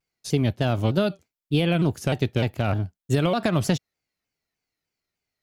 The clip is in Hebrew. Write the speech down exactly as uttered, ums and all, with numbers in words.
עושים יותר עבודות, יהיה לנו קצת יותר קל. זה לא רק הנושא